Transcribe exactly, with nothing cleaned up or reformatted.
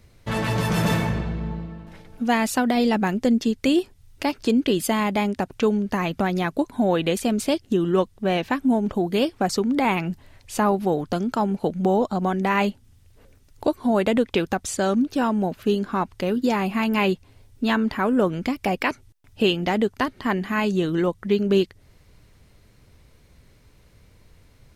Và sau đây là bản tin chi tiết. Các chính trị gia đang tập trung tại tòa nhà Quốc hội để xem xét dự luật về phát ngôn thù ghét và súng đạn sau vụ tấn công khủng bố ở Bondi. Quốc hội đã được triệu tập sớm cho một phiên họp kéo dài hai ngày nhằm thảo luận các cải cách, hiện đã được tách thành hai dự luật riêng biệt.